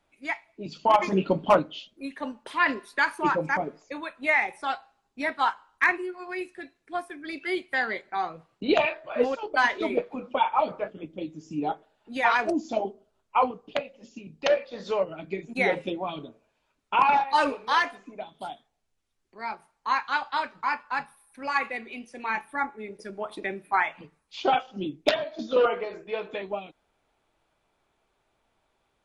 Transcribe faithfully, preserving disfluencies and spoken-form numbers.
Yeah. He's fast and he can punch. He can punch. That's what. He can that, punch. It would. Yeah. So yeah, but Andy Ruiz could possibly beat Derek. Oh. Yeah, but it's still, still a good fight. I would definitely pay to see that. Yeah. And I also, I would pay to see Derek Chisora against yeah. Deontay Wilder. I oh, would like to see that fight. Bruv, I, I, I'd, I'd, I'd fly them into my front room to watch them fight. Trust me, Derek Chisora against Deontay Wilder.